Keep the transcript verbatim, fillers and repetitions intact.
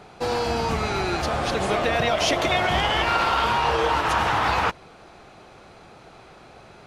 Shaqiri.